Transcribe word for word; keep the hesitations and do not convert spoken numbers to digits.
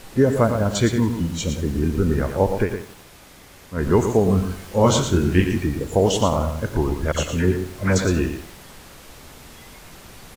Derfor er teknologi, som kan hjælpe med at opdage og i luftrummet også blevet en vigtig del af forsvaret af både personel og materiel.